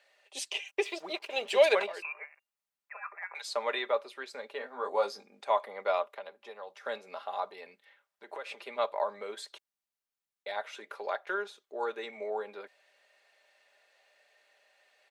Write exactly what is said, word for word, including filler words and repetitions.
Just you can enjoy the card. Somebody about this recently, I can't remember what it was, and talking about kind of general trends in the hobby, and the question came up: are most actually collectors, or are they more into?